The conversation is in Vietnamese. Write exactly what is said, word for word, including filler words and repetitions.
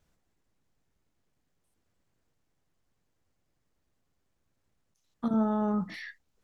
Ờ,